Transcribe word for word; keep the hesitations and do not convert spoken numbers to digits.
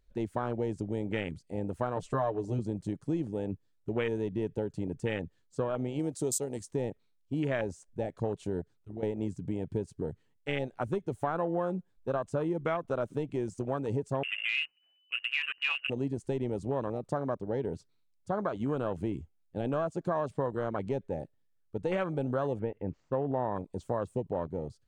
they find ways to win games. And the final straw was losing to Cleveland the way that they did thirteen to ten. So, I mean, even to a certain extent, he has that culture the way it needs to be in Pittsburgh. And I think the final one that I'll tell you about that I think is the one that hits home at Allegiant Stadium as well, and I'm not talking about the Raiders. I'm talking about U N L V. And I know that's a college program. I get that. But they haven't been relevant in so long as far as football goes.